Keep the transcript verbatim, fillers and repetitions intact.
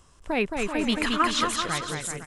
Pray, pray, pray, be cautious, right, right, right.